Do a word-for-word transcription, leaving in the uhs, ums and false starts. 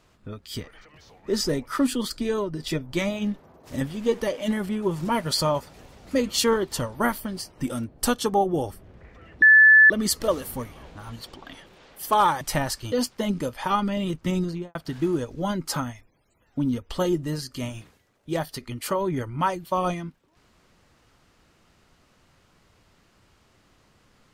Okay, this is a crucial skill that you've gained, and if you get that interview with Microsoft, make sure to reference the untouchable wolf. Let me spell it for you. Nah, I'm just playing. Five, tasking. Just think of how many things you have to do at one time when you play this game. You have to control your mic volume,